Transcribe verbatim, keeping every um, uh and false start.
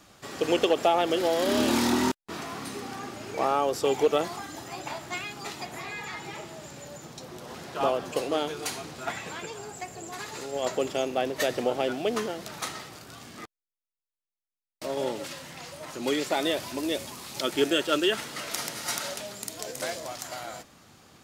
tôi muốn tôi còn tao hay mấy món. Wow, so good đấy. Rồi trộn ba. Wow, con chan đây nó ra cho một hai mấy. Oh, cho mỗi những sản nè, mắc nè. Ở kiếm thì cho ăn đấy nhá.